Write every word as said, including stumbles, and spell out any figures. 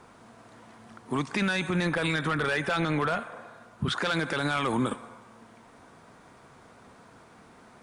వృత్తి నైపుణ్యం కలిగినటువంటి రైతాంగం కూడా పుష్కలంగా తెలంగాణలో ఉన్నారు.